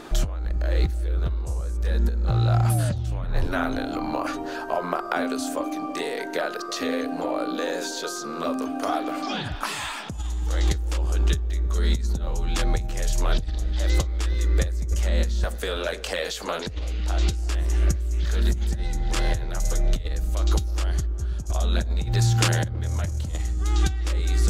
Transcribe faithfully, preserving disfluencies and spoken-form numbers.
twenty-eight, feeling more dead than alive. twenty-nine in Lamar, all my idols fucking dead. Got a check, more or less, just another problem. Bring it four hundred degrees, no limit, cash money. Half a million bags of cash, I feel like cash money. I just saying, could it tell you when I forget, fuck a friend. All I need is scram in my can. Days